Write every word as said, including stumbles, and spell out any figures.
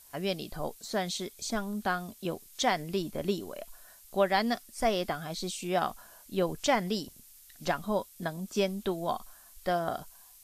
法院里头算是相当有战力的立委、啊、果然呢，在野党还是需要有战力，然后能监督、哦、的